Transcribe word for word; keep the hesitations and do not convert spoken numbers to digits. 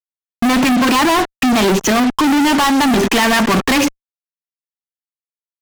La temporada finalizó con una banda mezclada por tres